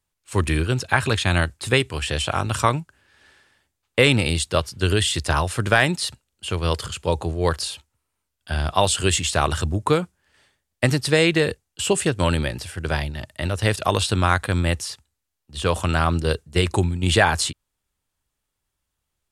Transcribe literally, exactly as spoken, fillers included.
voortdurend. Eigenlijk zijn er twee processen aan de gang. Ene is dat de Russische taal verdwijnt. Zowel het gesproken woord uh, als Russisch-talige boeken. En ten tweede, Sovjetmonumenten verdwijnen. En dat heeft alles te maken met de zogenaamde decommunisatie.